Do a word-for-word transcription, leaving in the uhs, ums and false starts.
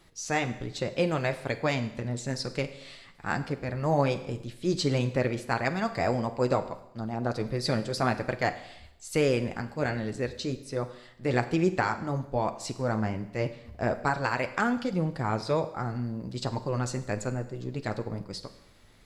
semplice e non è frequente, nel senso che anche per noi è difficile intervistare, a meno che uno poi dopo non è andato in pensione, giustamente, perché se ancora nell'esercizio dell'attività non può sicuramente eh, parlare anche di un caso um, diciamo con una sentenza andata in giudicato come in questo.